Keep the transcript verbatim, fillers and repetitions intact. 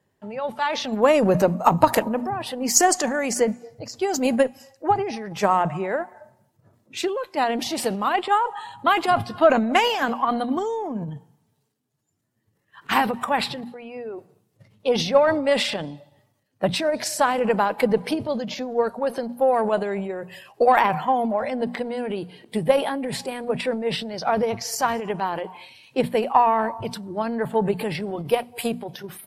in the old-fashioned way with a, a bucket and a brush. And he says to her, he said, excuse me, but what is your job here? She looked at him. She said, my job? My job's to put a man on the moon. I have a question for you. Is your mission that you're excited about, could the people that you work with and for, whether you're or at home or in the community, do they understand what your mission is? Are they excited about it? If they are, it's wonderful because you will get people to